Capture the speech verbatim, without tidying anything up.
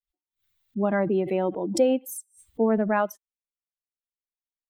What are the available dates for the routes?